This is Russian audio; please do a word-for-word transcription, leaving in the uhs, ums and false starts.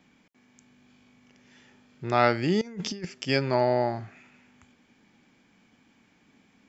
новинки в кино